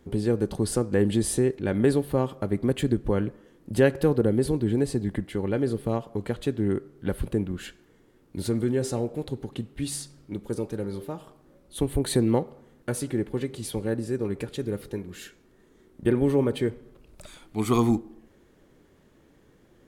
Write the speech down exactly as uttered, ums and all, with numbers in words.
Plaisir d'être au sein de la M G C, la Maison Phare, avec Mathieu Depoil, directeur de la Maison de Jeunesse et de Culture La Maison Phare, au quartier de la Fontaine-Douche. Nous sommes venus à sa rencontre pour qu'il puisse nous présenter la Maison Phare, son fonctionnement, ainsi que les projets qui sont réalisés dans le quartier de la Fontaine-Douche. Bien le bonjour Mathieu. Bonjour à vous.